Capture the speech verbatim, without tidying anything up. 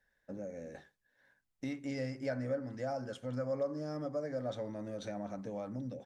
O sea que... Y, y- y a nivel mundial, después de Bolonia, me parece que es la segunda universidad más antigua del mundo.